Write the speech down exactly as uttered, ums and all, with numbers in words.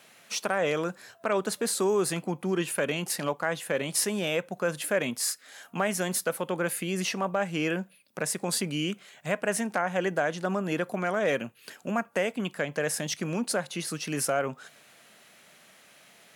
mostrar ela para outras pessoas, em culturas diferentes, em locais diferentes, em épocas diferentes. Mas antes da fotografia existe uma barreira para se conseguir representar a realidade da maneira como ela era. Uma técnica interessante que muitos artistas utilizaram